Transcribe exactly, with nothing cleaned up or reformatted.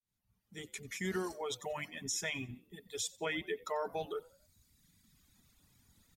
The computer was going insane. It displayed garbled